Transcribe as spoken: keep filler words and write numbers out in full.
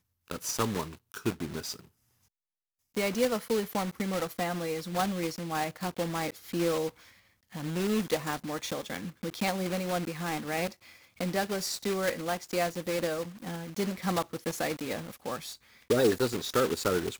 that someone could be missing. The idea of a fully formed premortal family is one reason why a couple might feel uh, moved to have more children. We can't leave anyone behind, right? And Douglas Stewart and Lex de Azevedo uh, didn't come up with this idea, of course. Right, it doesn't start with Saturday's